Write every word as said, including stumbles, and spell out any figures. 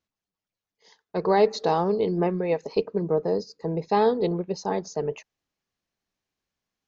A gravestone in memory of the Hickman brothers can be found in Riverside Cemetery.